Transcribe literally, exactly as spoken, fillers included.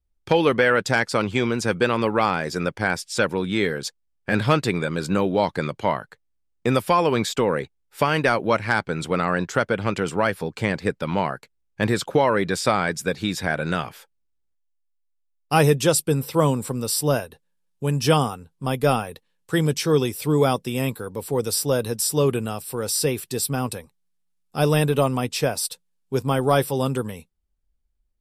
Polar bear attacks on humans have been on the rise in the past several years, and hunting them is no walk in the park. In the following story, find out what happens when our intrepid hunter's rifle can't hit the mark, and his quarry decides that he's had enough. I had just been thrown from the sled, when John, my guide, prematurely threw out the anchor before the sled had slowed enough for a safe dismounting. I landed on my chest, with my rifle under me.